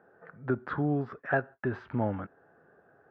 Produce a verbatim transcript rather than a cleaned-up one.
the tools at this moment.